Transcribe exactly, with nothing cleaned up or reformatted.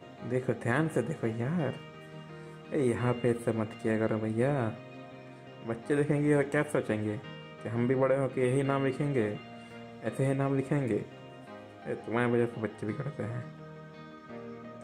देखो ध्यान से देखो यार, यहाँ पे ऐसे मत किया करो भैया। बच्चे देखेंगे और क्या सोचेंगे कि हम भी बड़े होकर यही नाम लिखेंगे, ऐसे ही नाम लिखेंगे। तुम्हारी वजह से बच्चे बिगड़ते हैं।